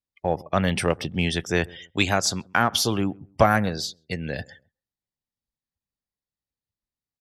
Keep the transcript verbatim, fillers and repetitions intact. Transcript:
of uninterrupted music there. We had some absolute bangers in there.